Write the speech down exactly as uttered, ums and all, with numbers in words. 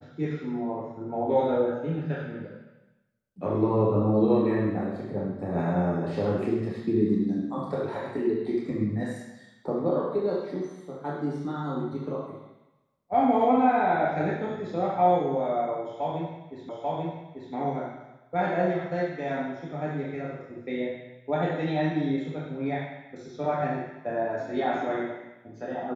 تفكير في المو في الموضوع ده وهتلاقيني أخاف من ده. الله، ده موضوع جامد على فكرة. انت شغلت لي تفكيري، دي من اكتر الحاجات اللي بتكتم الناس. طب جرب كده تشوف حد يسمعها ويديك رأي. آه، ما هو أنا خلّيت أختي صراحة و وأصحابي يسم أصحابي يسمعوها، واحد قال لي محتاج موسيقى هادية كده في الخلفية، واحد تاني قال لي صوتك مريح، بس السرعة كانت آه، سريعة شوية، كان سريع أوي.